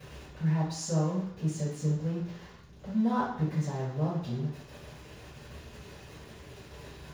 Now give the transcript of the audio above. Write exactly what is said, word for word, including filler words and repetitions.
Perhaps so, he said simply, but not because I have loved you.